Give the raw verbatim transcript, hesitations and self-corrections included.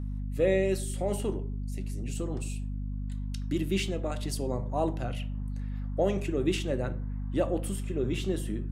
Ve son soru, sekizinci sorumuz. Bir vişne bahçesi olan Alper on kilo vişneden ya otuz kilo vişne suyu